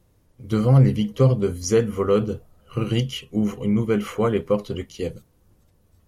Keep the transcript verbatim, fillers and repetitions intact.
Devant les victoires de Vsevolod, Rurik ouvre une nouvelle fois les portes de Kiev.